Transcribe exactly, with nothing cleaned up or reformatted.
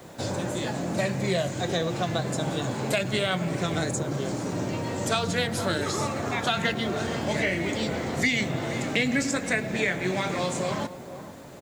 ten p m Okay, we'll come back ten p m ten p m We'll come back ten p m Tell James first. Try to get you. Okay, we need V. English is at ten p m You want also?